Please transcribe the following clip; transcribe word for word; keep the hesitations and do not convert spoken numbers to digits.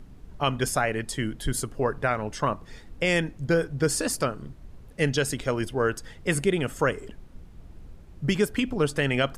um, decided to to support Donald Trump. And the the system, in Jesse Kelly's words, is getting afraid because people are standing up